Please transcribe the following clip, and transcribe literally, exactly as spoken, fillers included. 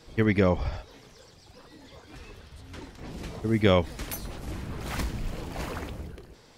Here we go. Here we go.